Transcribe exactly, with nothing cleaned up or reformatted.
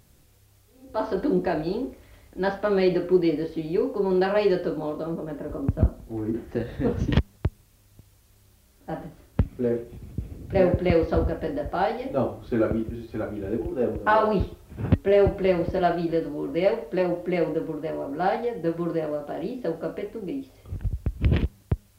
Passa ton camí, n'has pas mai de poder de suyo, com un darrere de tot mort, on va mettre com ça. Oui. Pleu. Pleu, pleu, sau capet de palla. Non, c'est la, la vila de Bordeus. Ah oui. Pleu, pleu, c'est la vila de Bordeus. Pleu, pleu, de Bordeus a Blaia, de Bordeus a París, sau capet tu guix.